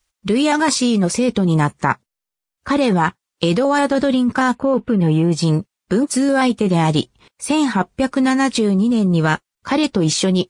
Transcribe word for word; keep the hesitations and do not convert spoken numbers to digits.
ルイ・アガシーの生徒になった。彼は、エドワード・ドリンカー・コープの友人、文通相手であり、せんはっぴゃくななじゅうにねんには彼と一緒に